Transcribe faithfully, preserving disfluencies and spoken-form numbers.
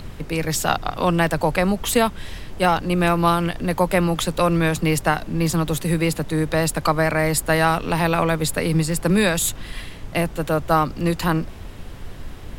piirissä on näitä kokemuksia ja nimenomaan ne kokemukset on myös niistä niin sanotusti hyvistä tyypeistä, kavereista ja lähellä olevista ihmisistä myös. Että tota, nythän